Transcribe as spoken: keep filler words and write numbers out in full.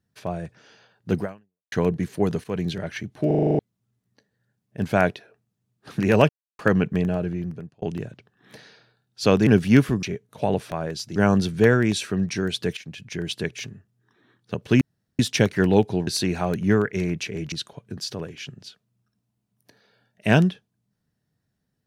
the ground electrode before the footings are actually poured. In fact, the electric permit may not have even been pulled yet. So the view for qualifies the grounds varies from jurisdiction to jurisdiction. So please check your local to see how your A H A installations. And